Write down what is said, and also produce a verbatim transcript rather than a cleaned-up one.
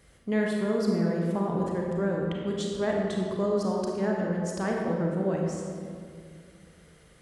Nurse Rosemary fought with her throat, which threatened to close altogether and stifle her voice.